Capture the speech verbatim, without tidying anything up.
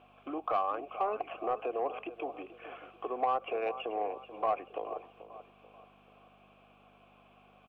Luka Einfalt na tenorski tubi. Po domaće rećemo baritonu.